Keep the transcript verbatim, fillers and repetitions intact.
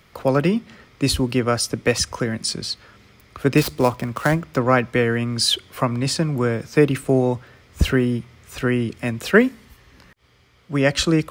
quality, this will give us the best clearances. For this block and crank, the right bearings from Nissan were thirty-four, three, three and three. We actually